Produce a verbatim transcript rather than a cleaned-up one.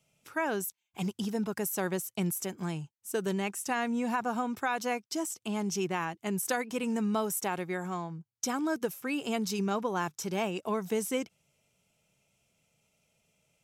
pros, and even book a service instantly. So the next time you have a home project, just Angie that and start getting the most out of your home. Download the free Angie mobile app today or visit